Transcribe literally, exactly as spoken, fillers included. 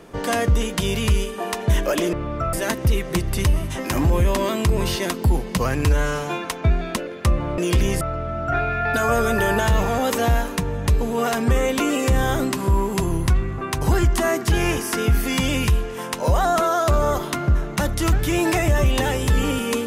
Kadigiri wali zati biti na moyo wangu shakupana niliz na wewe ndo nahodha wa meli yangu huitaji C V oh atukinge ya ilahi